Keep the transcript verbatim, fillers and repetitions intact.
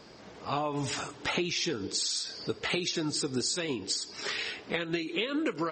of patience, the patience of the saints. And the end of